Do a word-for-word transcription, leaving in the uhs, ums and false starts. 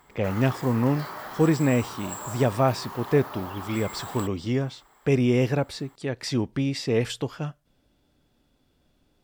δεκαεννιά χρονών, χωρίς να έχει διαβάσει ποτέ του βιβλία ψυχολογίας, περιέγραψε και αξιοποίησε εύστοχα